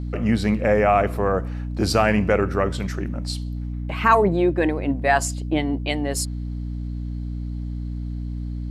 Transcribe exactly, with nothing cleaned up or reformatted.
using A I for designing better drugs and treatments. How are you going to invest in, in this?